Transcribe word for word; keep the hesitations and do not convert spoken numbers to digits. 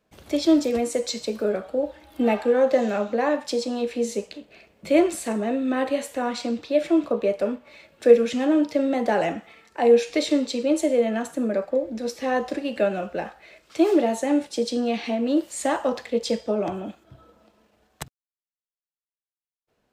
tysiąc dziewięćset trzeciego roku Nagrodę Nobla w dziedzinie fizyki. Tym samym Maria stała się pierwszą kobietą wyróżnioną tym medalem, a już w tysiąc dziewięćset jedenastym roku dostała drugiego Nobla, tym razem w dziedzinie chemii za odkrycie polonu.